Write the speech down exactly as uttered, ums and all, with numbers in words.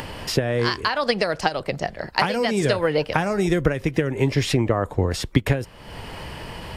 say... I, I don't think they're a title contender. I, I think don't that's either. still ridiculous. I don't either, but I think they're an interesting dark horse because